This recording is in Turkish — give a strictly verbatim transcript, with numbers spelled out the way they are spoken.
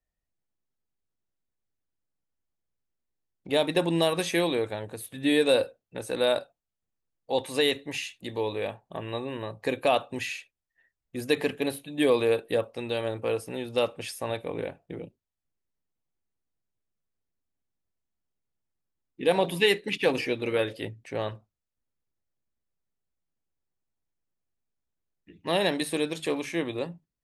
Ya bir de bunlarda şey oluyor kanka. Stüdyoya da mesela otuza yetmiş gibi oluyor. Anladın mı? kırka altmış. yüzde kırkını stüdyo oluyor yaptığın dövmenin parasını. yüzde altmışı sana kalıyor gibi. İrem otuza yetmiş çalışıyordur belki şu an. Aynen bir süredir çalışıyor bir de.